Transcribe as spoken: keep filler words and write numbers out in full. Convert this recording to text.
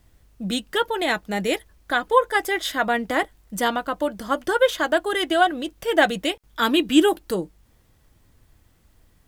বিজ্ঞাপনে আপনাদের কাপড় কাচার সাবানটার জামাকাপড় ধবধবে সাদা করে দেওয়ার মিথ্যে দাবিতে আমি বিরক্ত।